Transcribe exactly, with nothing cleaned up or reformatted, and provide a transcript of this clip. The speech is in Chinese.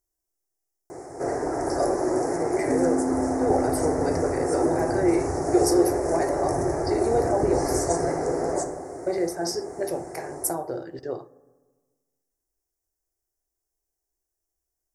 呃，我觉得对我来说不会特别热，我还可以有时候穿外套，就因为它会有风，而且它是那种干燥的热。